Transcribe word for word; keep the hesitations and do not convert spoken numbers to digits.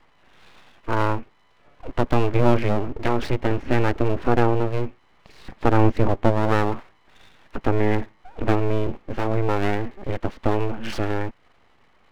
A potom vyložil ďalší ten sen aj tomu faraónovi. Faraón si ho povolal a tam je veľmi zaujímavé, je to v tom, že